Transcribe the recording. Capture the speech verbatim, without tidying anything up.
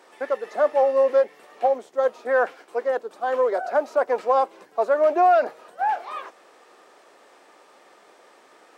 Pick up the tempo a little bit. Home stretch here. Looking at the timer, we got ten seconds left. How's everyone doing?